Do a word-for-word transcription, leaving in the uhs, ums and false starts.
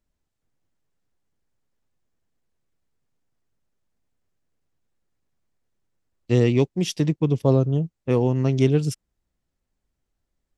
E, yok mu hiç dedikodu falan ya? E, ondan geliriz.